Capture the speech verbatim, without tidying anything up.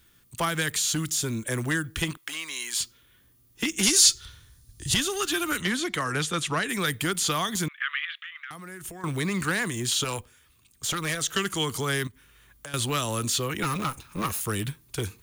five X suits and, and weird pink beanies. He, he's he's a legitimate music artist that's writing like good songs, and I mean he's being nominated for and winning Grammys, so certainly has critical acclaim as well. And so, you know, I'm not I'm not afraid to